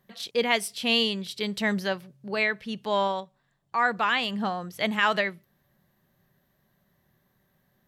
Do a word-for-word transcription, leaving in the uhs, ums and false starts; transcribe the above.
it has changed in terms of where people are buying homes and how they're